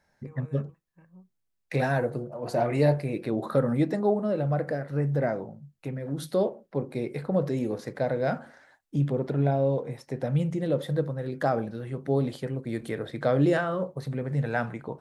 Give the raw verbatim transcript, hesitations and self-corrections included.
Igual, ajá. Claro, pues, o sea, habría que, que buscar uno. Yo tengo uno de la marca Red Dragon, que me gustó porque es como te digo, se carga y por otro lado, este, también tiene la opción de poner el cable, entonces yo puedo elegir lo que yo quiero, si cableado o simplemente inalámbrico.